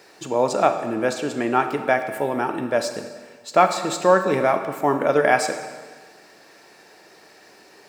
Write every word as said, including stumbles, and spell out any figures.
as well as up, and investors may not get back the full amount invested. Stocks historically have outperformed other asset